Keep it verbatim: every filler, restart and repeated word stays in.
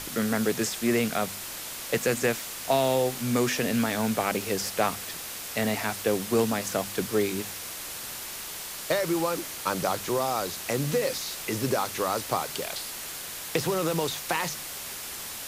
remember this feeling of it's as if all motion in my own body has stopped, and I have to will myself to breathe. Hey everyone, I'm Doctor Oz, and this is the Doctor Oz Podcast. It's one of the most fast